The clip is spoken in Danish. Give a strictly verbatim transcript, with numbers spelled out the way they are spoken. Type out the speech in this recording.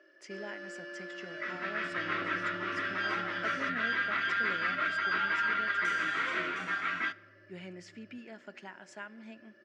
tilegner sig textual power som elektronisk power, og det er noget, børn skal lære på skolens litteraturundervisning. Johannes Fibiger forklarer sammenhængen